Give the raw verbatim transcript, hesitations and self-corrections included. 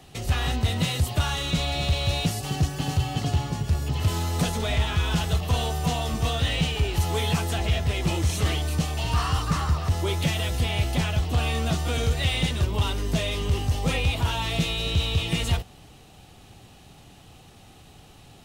Sand in his face, 'cause we are the full-form bullies. We like to hear people shriek. We get a kick out of putting the boot in, and one thing we hate is a